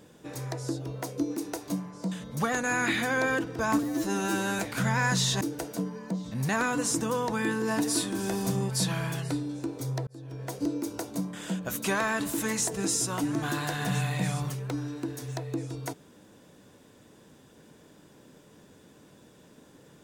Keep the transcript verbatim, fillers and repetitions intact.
When I heard about the crash, and now there's nowhere left to turn, I've got to face this on my own.